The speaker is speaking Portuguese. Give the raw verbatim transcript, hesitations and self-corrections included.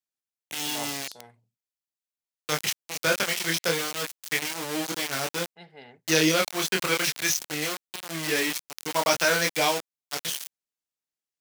Nossa. Completamente vegetariana, sem nenhum ovo nem nada. Uhum. E aí ela começou a ter problemas de crescimento. E aí foi uma batalha legal.